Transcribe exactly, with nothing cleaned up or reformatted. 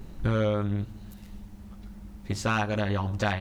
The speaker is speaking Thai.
เออพิซซ่าก็ได้ยอมใจ